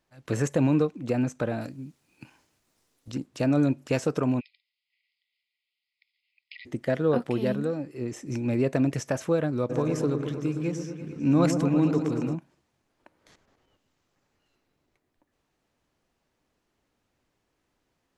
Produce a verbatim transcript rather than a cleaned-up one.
Pues este mundo ya no es para, ya ya no lo, ya es otro mundo. Criticarlo o Ok. apoyarlo, es, inmediatamente estás fuera, lo apoyes o lo critiques, no es tu mundo, pues no.